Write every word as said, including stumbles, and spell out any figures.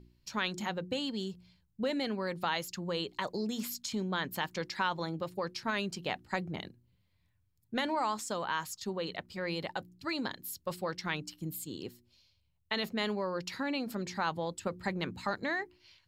trying to have a baby, women were advised to wait at least two months after traveling before trying to get pregnant. Men were also asked to wait a period of three months before trying to conceive. And if men were returning from travel to a pregnant partner,